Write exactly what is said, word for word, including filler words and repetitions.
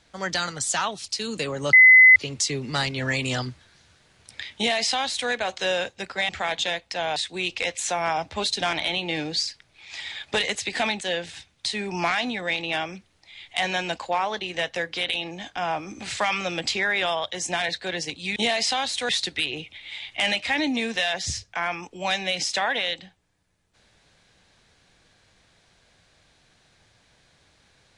Somewhere down in the South, too, they were looking to mine uranium. Yeah, I saw a story about the, the Grand Project uh, this week. It's uh, posted on Any News. But it's becoming to, to mine uranium, and then the quality that they're getting um, from the material is not as good as it used to be. Yeah, I saw a story to be. And they kind of knew this um, when they started